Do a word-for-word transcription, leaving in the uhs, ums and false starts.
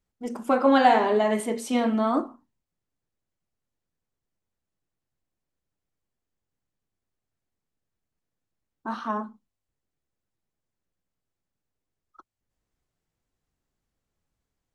Es que fue como la, la decepción, ¿no? Ajá.